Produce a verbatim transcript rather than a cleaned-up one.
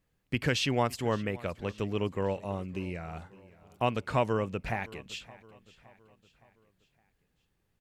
because she wants to wear makeup like the little girl on the uh, on the cover of the package.